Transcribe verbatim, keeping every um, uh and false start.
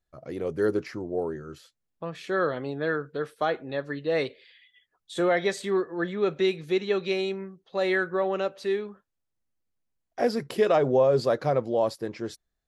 Uh, you know, they're the true warriors. Oh, sure. I mean, they're they're fighting every day. So I guess you were, were you a big video game player growing up too? As a kid, I was. I kind of lost interest